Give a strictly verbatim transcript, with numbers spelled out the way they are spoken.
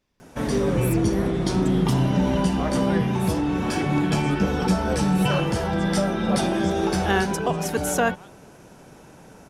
And Oxford Circle.